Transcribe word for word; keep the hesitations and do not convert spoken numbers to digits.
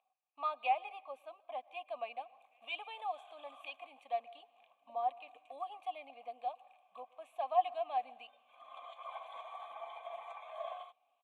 మా గ్యాలరీ కోసం ప్రత్యేకమైన విలువైన వస్తువులను సేకరించడానికి మార్కెట్ ఊహించలేని విధంగా గొప్ప సవాలుగా మారింది.